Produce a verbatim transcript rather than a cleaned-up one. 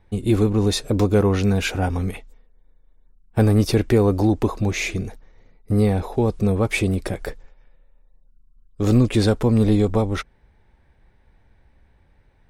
и выбралась облагороженная шрамами. Она не терпела глупых мужчин. Неохотно, вообще никак. Внуки запомнили ее бабушку